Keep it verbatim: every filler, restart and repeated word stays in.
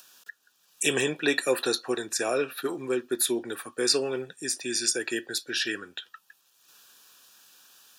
Im Hinblick auf das Potenzial für umweltbezogene Verbesserungen ist dieses Ergebnis beschämend.